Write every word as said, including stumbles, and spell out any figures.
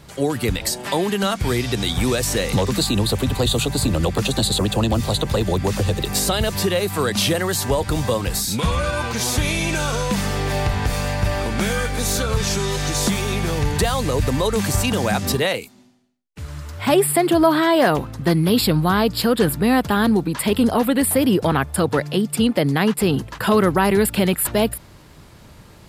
or gimmicks. Owned and operated in the U S A. Moto Casino is a free-to-play social casino. No purchase necessary. twenty-one plus to play. Void where prohibited. Sign up today for a generous welcome bonus. Moto Casino. American Social Casino. Download the Moto Casino app today. Hey Central Ohio! The nationwide Children's Marathon will be taking over the city on October eighteenth and nineteenth. Coda riders can expect